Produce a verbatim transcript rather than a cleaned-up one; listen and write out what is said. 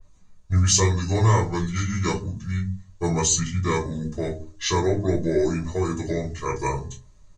نویسندگان اولیه یهودی و مسیحی در اروپا شراب را با آیینها ادغام کردند.